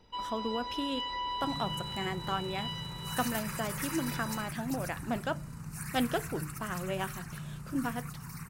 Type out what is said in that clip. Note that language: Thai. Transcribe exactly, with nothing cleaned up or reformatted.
เขารู้ว่าพี่ต้องออกจากงานตอนเนี้ยกำลังใจที่มันทำมาทั้งหมดอะมันก็มันก็สูญเปล่าเลยอะค่ะคุณบาส